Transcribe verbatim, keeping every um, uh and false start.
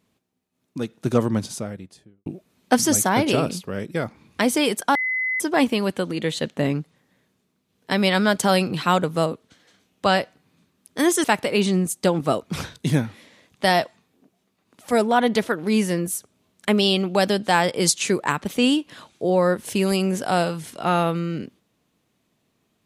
like the government society to of society like, adjust, right? Yeah, I say it's uh, it's my thing with the leadership thing. I mean, I'm not telling how to vote, but and this is the fact that Asians don't vote. Yeah, that for a lot of different reasons. I mean, whether that is true apathy or feelings of um,